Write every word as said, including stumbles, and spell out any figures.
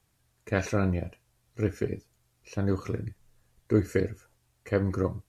Cellraniad, ruffydd, Llanuwchllyn, Dwyffurf, Cefn Grwm